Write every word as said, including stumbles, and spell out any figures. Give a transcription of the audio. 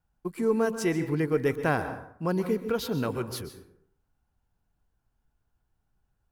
टोकियोमा cherry फुलेको देख्दा म निकै प्रसन्न हुन्छु।